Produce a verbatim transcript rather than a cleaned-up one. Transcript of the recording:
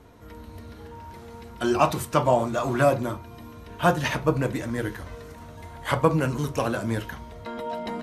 العطف تبعهم لأولادنا هذا اللي حببنا بأمريكا، حببنا نطلع لأمريكا.